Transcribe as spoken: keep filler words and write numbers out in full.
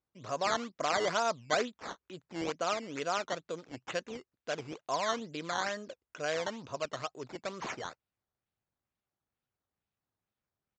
भवान् प्रायः बैच् इत्येतान् निराकर्तुम् इच्छति तर्हि आन् डिमाण्ड् क्रयणं भवतः उचितं स्यात्।